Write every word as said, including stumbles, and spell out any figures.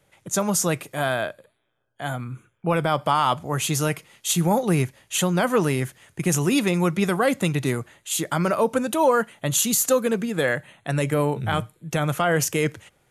it's almost like, uh, um, What About Bob, where she's like, she won't leave. She'll never leave because leaving would be the right thing to do. She, I'm going to open the door and she's still going to be there. And they go mm-hmm. out down the fire escape.